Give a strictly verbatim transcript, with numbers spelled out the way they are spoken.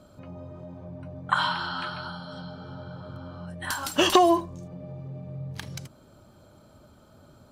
Oh, no. Oh!